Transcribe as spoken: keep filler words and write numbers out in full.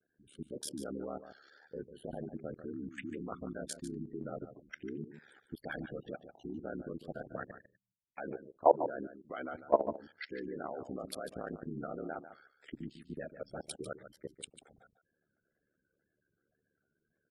zum sechsten Januar äh, seine Übergriffen. Viele machen das, die in den Laden stehen. Bis dahin sollte er okay sein, sonst hat er Frage. Also, kaufen wir einen Weihnachtsbaum, stellen den auf und nach zwei Tagen in den Laden ab, kriege ich wieder Ersatz oder ganz Geld zurückkommen.